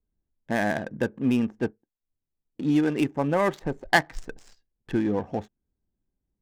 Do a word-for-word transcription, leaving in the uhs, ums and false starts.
Uh, that means that even if a nurse has access to your hospital,